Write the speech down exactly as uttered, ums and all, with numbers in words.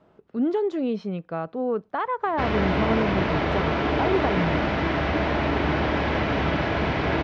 운전 중이시니까 또 따라가야 되는 상황들도 있잖아요, 빨리 달리는.